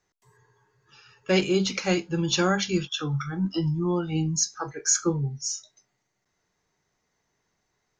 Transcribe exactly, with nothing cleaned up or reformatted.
They educate the majority of children in New Orleans public schools.